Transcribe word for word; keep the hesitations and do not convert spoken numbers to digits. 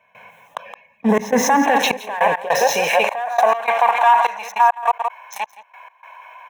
Le sessanta città in classifica sono riportate di